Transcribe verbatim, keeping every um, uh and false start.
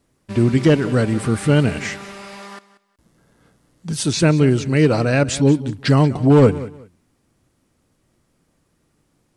do to get it ready for finish. This assembly is made out of absolute junk wood.